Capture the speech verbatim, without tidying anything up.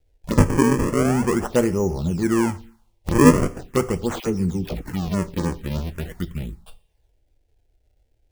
Může tady dlouho nebudu. Toto poslední důkaz, který jsme na to zpětnout.